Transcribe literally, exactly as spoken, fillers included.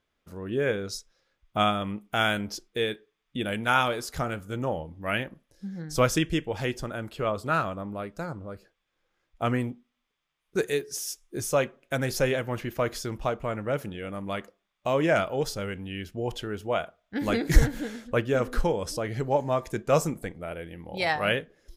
several years. Um, and it, you know, now it's kind of the norm, right? Mm-hmm. So I see people hate on M Q Ls now, and I'm like, damn, like, I mean, it's it's like, and they say everyone should be focusing on pipeline and revenue, and I'm like, oh yeah, also in news, water is wet. Like, like yeah, of course. Like, what marketer doesn't think that anymore, yeah. right?